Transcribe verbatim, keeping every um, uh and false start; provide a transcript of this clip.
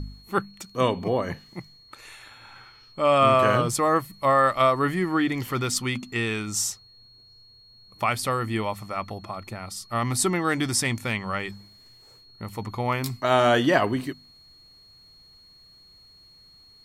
For oh, boy. uh, okay. So our, our uh, review reading for this week is five-star review off of Apple Podcasts. I'm assuming we're going to do the same thing, right? We're going to flip a coin? Uh, yeah, we could.